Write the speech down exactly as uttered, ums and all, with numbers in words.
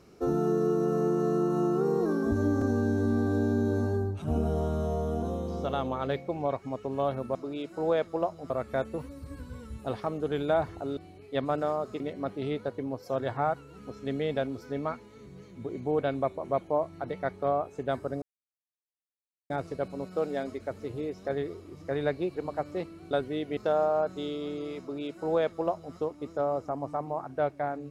Assalamualaikum warahmatullahi wabarakatuh. Alhamdulillah yang mana kinikmatihi tatimmus solihat, muslimin dan muslimat, ibu-ibu dan bapak-bapak, adik kakak, sidang pendengar, sidang penonton yang dikasihi sekali sekali lagi, terima kasih lazim kita diberi peluang pula untuk kita sama-sama adakan